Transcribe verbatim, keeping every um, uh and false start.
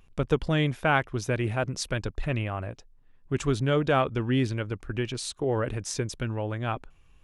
But the plain fact was that he hadn't spent a penny on it, which was no doubt the reason of the prodigious score it had since been rolling up.